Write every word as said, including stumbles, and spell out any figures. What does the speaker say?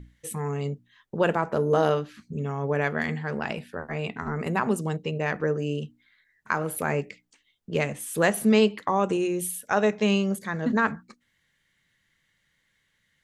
on what about the love, you know, or whatever in her life, right? Um, and that was one thing that really, I was like, yes, let's make all these other things kind of not